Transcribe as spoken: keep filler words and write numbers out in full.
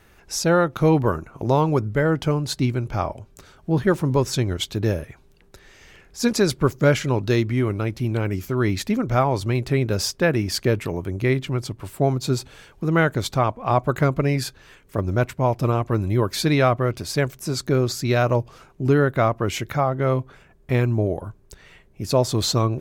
Sarah Coburn, along with baritone Stephen Powell. We'll hear from both singers today. Since his professional debut in nineteen ninety-three, Stephen Powell has maintained a steady schedule of engagements and performances with America's top opera companies, from the Metropolitan Opera and the New York City Opera to San Francisco, Seattle, Lyric Opera, Chicago, and more. He's also sung